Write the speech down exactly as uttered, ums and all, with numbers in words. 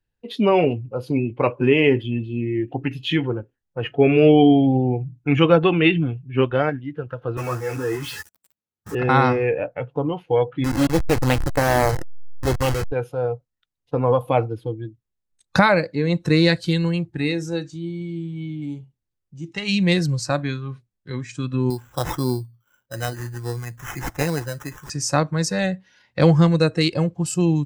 Não, assim, pro player de, de competitivo, né? Mas como um jogador mesmo, jogar ali, tentar fazer uma renda extra, Ah, é, é, é o meu foco. E, e você, como é que tá levando até essa, essa nova fase da sua vida? cara, eu entrei aqui numa empresa de, de T I mesmo, sabe? Eu, eu estudo, faço análise de desenvolvimento de sistemas, né? Não sei se você sabe, mas é, é um ramo da T I, é um curso